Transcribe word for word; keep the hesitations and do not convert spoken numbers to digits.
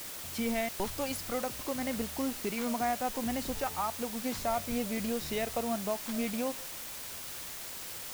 अच्छी है। दोस्तों इस प्रोडक्ट को मैंने बिल्कुल फ्री में मंगाया था, तो मैंने सोचा आप लोगों के साथ ये वीडियो शेयर करूँ, अनबॉक्सिंग वीडियो।